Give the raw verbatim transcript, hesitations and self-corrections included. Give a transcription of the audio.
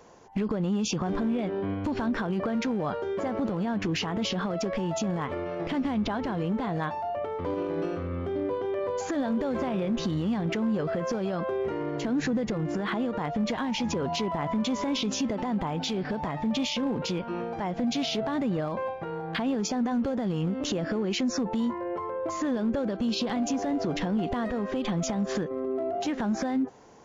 如果您也喜欢烹饪，不妨考虑关注我，在不懂要煮啥的时候就可以进来看看，找找灵感了。四棱豆在人体营养中有何作用？成熟的种子含有 百分之二十九至百分之三十七 的蛋白质和 百分之十五至百分之十八 的油，含有相当多的磷、铁和维生素 B。 四棱豆的必需氨基酸组成与大豆非常相似，脂肪酸、